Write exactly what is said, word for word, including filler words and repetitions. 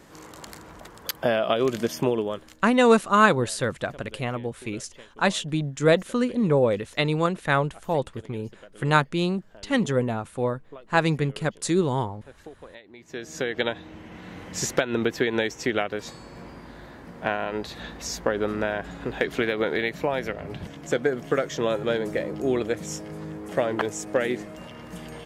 Uh, I ordered the smaller one. I know if I were served up at a cannibal feast, I should be dreadfully annoyed if anyone found fault with me for not being tender enough or having been kept too long. four point eight meters, so you're going to suspend them between those two ladders and spray them there, and hopefully there won't be any flies around. So a bit of a production line at the moment, getting all of this primed and sprayed.